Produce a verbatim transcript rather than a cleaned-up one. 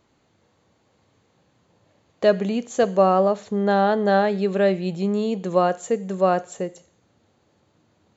таблица балов на на евровидении двадцать двадцать